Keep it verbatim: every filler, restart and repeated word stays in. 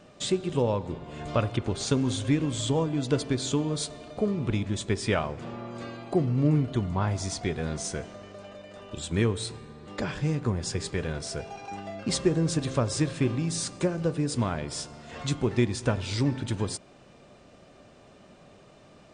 Chegue logo, para que possamos ver os olhos das pessoas com um brilho especial, com muito mais esperança. Os meus carregam essa esperança. Esperança de fazer feliz cada vez mais, de poder estar junto de você.